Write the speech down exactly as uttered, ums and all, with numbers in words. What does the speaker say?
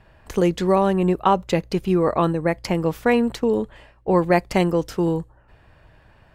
drawing a new object if you are on the rectangle frame tool or rectangle tool.